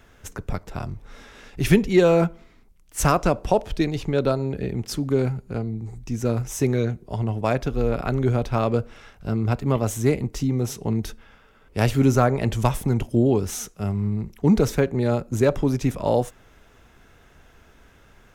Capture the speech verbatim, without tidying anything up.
gepackt haben. Ich finde ihr zarter Pop, den ich mir dann im Zuge ähm, dieser Single auch noch weitere angehört habe, ähm, hat immer was sehr Intimes und ja, ich würde sagen entwaffnend Rohes. Ähm, und das fällt mir sehr positiv auf.